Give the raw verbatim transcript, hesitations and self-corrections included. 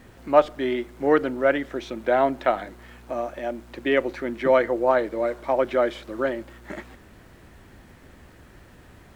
must be more than ready for some downtime uh, and to be able to enjoy Hawaii, though I apologize for the rain.